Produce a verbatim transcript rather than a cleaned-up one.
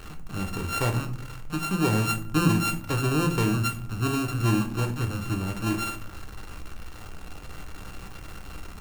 Method seven is the way in which everyone being willing to do whatever you like with.